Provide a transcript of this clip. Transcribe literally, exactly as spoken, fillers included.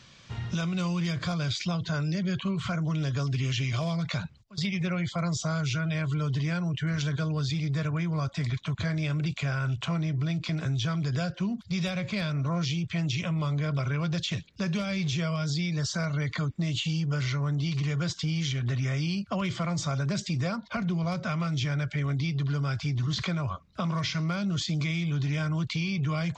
لە منەوەریە کاڵێ سلااوان لێبێت و فەرمونون لەگەڵ درێژەی هەواڵەکان. وەزیری دەرەوەی فەڕەنسا ژان ئێڤ لۆ دریان و توێژ لەگەڵ وەزیری دەرەوەی وڵات تێگرتووەکانی ئەمریکا ئەنتۆنی بلینکن ئەنجام دەدات و دیدارەکەیان ڕۆژی پێنجی ئەم مانگە بەڕێوە دەچێت. لە دوای جیاوازی لەسەر ڕێکەوتنێکی بەرژەوەندی گرێبەستی ژێردەریایی ئەوەی فەڕەنسا لە دەستیدا، هەردوو وڵات ئامانجیانە پەیوەندی دیبلۆماتی دروستکەنەوە. ئەمڕۆ شەممە نووسینگەی لودریان وتی دوای